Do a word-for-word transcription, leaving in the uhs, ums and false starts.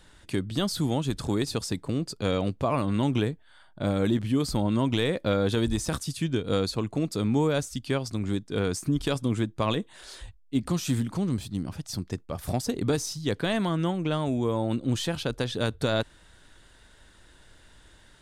que bien souvent j'ai trouvé sur ces comptes, euh, on parle en anglais. Euh, les bios sont en anglais. Euh, j'avais des certitudes euh, sur le compte Moa Stickers, donc je vais te, euh, Sneakers, donc je vais te parler. Et quand j'ai vu le compte, je me suis dit, mais en fait, ils sont peut-être pas français. Et bah si, il y a quand même un angle hein, où euh, on, on cherche à, tâche, à, à